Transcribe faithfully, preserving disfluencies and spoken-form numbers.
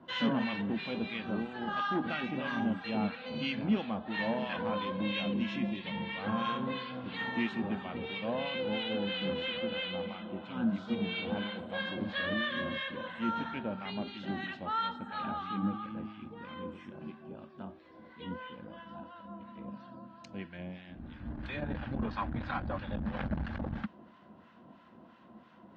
မှာကိုဖွဲ့တဲ့ကဲတော့အခုတိုင်းကျွန်တော်တရားဒီမြို့မှာကိုတော့ဟာလေလုယာသိရှိစေတော်မူပါယေရှုတင်ပါလို့တော့ဘောယေရှုခရစ်တော်နာမကိုကျွန်တော်ဒီကိုအားကိုတောင်းဆိုချင်ယေရှုခရစ်တော်နာမပြုလို့ဒီဆောက်ဆက်တာရှိနေတယ်ရှိတယ်ရှိတယ်ကြောက်တော့ယေရှုတော်နာမနဲ့ပြောအာမင်တဲ့အမှုတော်ဆောင်ကိစ္စအကြောင်းလည်းပြော